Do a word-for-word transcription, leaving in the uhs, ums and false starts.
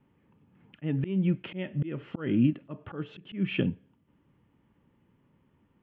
And then you can't be afraid of persecution.